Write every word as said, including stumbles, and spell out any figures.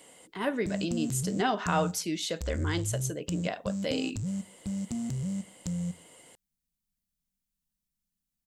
everybody needs to know how to shift their mindset so they can get what they